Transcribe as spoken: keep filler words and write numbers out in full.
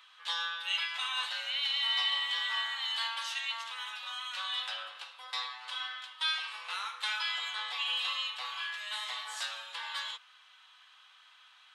Take my hand, change my mind. I got